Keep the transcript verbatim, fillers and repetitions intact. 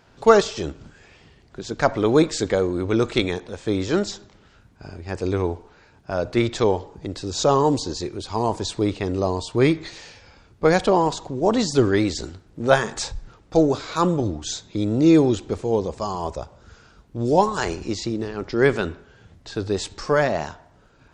question, because a couple of weeks ago we were looking at Ephesians. Uh, we had a little uh, detour into the Psalms as it was Harvest Weekend last week. But we have to ask, what is the reason that Paul humbles, he kneels before the Father? Why is he now driven to this prayer